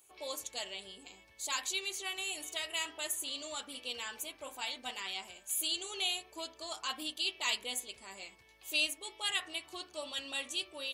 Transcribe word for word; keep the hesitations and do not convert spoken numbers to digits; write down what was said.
Post कर रही हैं। साक्षी मिश्रा ने इंस्टाग्राम पर सीनू अभी के नाम से प्रोफाइल बनाया है। सीनू ने खुद को अभी की टाइग्रेस लिखा है। फेसबुक पर अपने खुद को मनमर्जी क्वीन